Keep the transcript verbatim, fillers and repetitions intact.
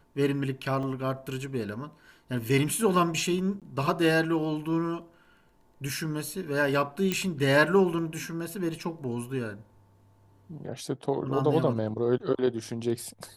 Verimlilik, karlılık arttırıcı bir eleman. Yani verimsiz olan bir şeyin daha değerli olduğunu düşünmesi veya yaptığı işin değerli olduğunu düşünmesi beni çok bozdu yani. Ya işte to- Bunu o da o da anlayamadım. memur öyle, öyle düşüneceksin.